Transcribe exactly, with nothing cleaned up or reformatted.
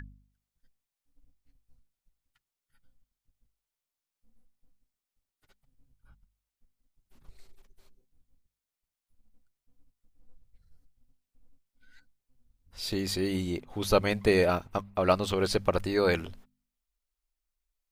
Sí, sí, y justamente a- a- hablando sobre ese partido del,